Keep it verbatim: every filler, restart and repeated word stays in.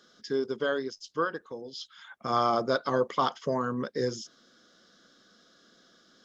to the various verticals uh, that our platform is